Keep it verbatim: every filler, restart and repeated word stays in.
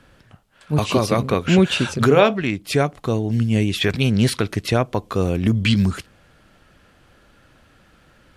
А как, а как же? Грабли, тяпка у меня есть, вернее, несколько тяпок любимых.